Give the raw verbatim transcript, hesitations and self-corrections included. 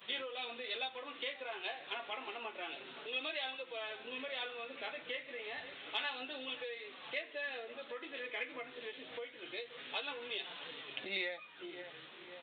ஹீரோலாம் வந்து எல்லா படமும் கேட்குறாங்க, ஆனால் படம் பண்ண மாட்டாங்க. உங்களை மாதிரி ஆளுங்க உங்களை மாதிரி ஆளுங்க வந்து கதை கேட்குறீங்க, ஆனால் வந்து உங்களுக்கு கேட்ட வந்து ப்ரொடியூசர் கிடைக்க மாட்டேன்னு சொல்லி போயிட்டு இருக்கு. அதெல்லாம் உண்மையா இல்லையே?